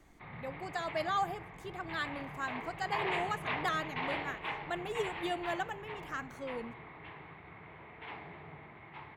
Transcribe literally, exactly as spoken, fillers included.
เดี๋ยวกูจะเอาไปเล่าให้ที่ทำงานมึงฟังเขาจะได้รู้ว่าสันดานอย่างมึงอ่ะมันไม่ยืมยืมเงินแล้วมันไม่มีทางคืน